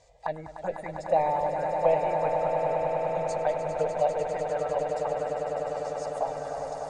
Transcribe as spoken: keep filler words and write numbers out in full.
And he put things down where he would put them to make them look like they've been there a long time.